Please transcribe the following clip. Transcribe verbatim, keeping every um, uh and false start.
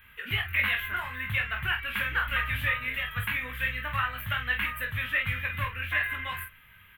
Нет, конечно, он легенда, правда же на протяжении лет восьми уже не давал остановиться движению, как добрый жест он мог